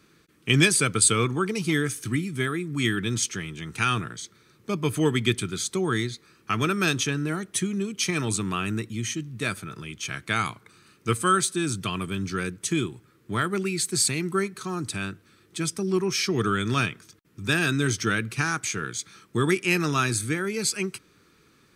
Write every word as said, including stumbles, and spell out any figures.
In this episode, we're going to hear three very weird and strange encounters. But before we get to the stories, I want to mention there are two new channels of mine that you should definitely check out. The first is Donovan Dread two, where I release the same great content, just a little shorter in length. Then there's Dread Captures, where we analyze various and